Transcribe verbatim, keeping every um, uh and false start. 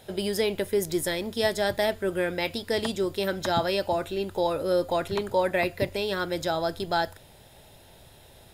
User interface design किया जाता है प्रोग्रामेटिकली, जो कि हम जावा या कॉटलिन कॉटलिन कोड राइट करते हैं। यहाँ मैं जावा की बात